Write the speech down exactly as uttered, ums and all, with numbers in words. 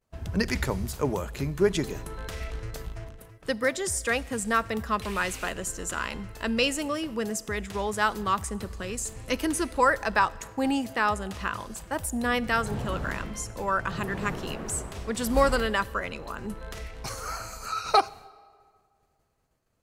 and it becomes a working bridge again. The bridge's strength has not been compromised by this design. Amazingly, when this bridge rolls out and locks into place, it can support about twenty thousand pounds. That's nine thousand kilograms, or one hundred hakims, which is more than enough for anyone.